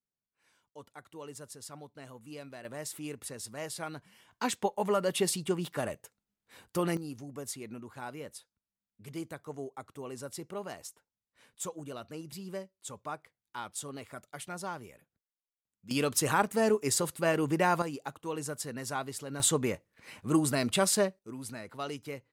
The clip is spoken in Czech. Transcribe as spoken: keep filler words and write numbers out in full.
Od aktualizace samotného VMware vSphere přes vSAN až po ovladače síťových karet. To není vůbec jednoduchá věc. Kdy takovou aktualizaci provést? Co udělat nejdříve, co pak a co nechat až na závěr? Výrobci hardwaru i softwaru vydávají aktualizace nezávisle na sobě. V různém čase, různé kvalitě